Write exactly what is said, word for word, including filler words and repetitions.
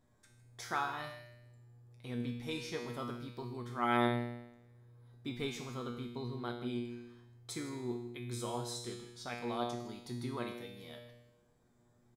try and be patient with other people who are trying. Be patient with other people who might be too exhausted psychologically to do anything yet.